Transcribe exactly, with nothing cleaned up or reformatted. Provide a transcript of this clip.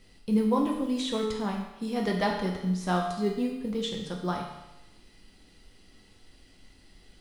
In a wonderfully short time, he had adapted himself to the new conditions of life.